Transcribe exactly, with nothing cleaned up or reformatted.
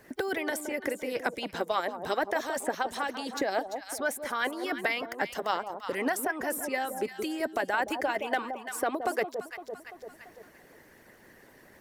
ऋणस्य कृते अपि भवान् भवतः सहभागी च स्वस्थानीय बैंक अथवा ऋणसङ्घस्य वित्तीय पदाधिकारिणं समुपगच्छतु।